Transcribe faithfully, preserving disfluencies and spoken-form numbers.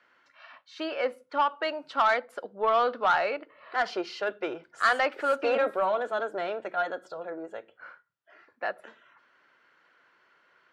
She is topping charts worldwide. Yeah, she should be. And like Philippines... Skeeter Braun, is that his name? The guy that stole her music? That's...